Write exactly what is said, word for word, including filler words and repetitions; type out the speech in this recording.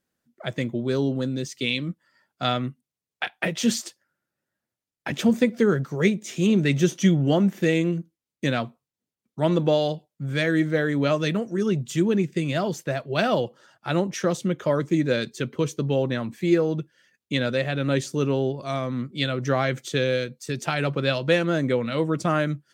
I think will win this game. Um, I, I just, I don't think they're a great team. They just do one thing, you know, run the ball very, very well. They don't really do anything else that well. I don't trust McCarthy to to push the ball downfield. You know, they had a nice little, um, you know, drive to to tie it up with Alabama and go into overtime.